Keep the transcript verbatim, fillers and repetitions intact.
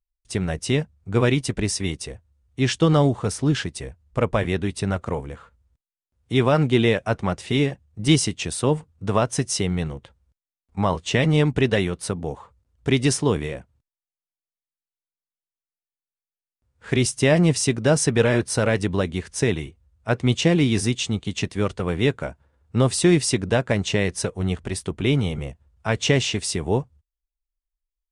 в темноте, говорите при свете, и что на ухо слышите, проповедуйте на кровлях». Евангелие от Матфея, десять часов двадцать семь минут. Молчанием предается Бог. Предисловие. Христиане всегда собираются ради благих целей, отмечали язычники четвёртого века, но все и всегда кончается у них преступлениями, а чаще всего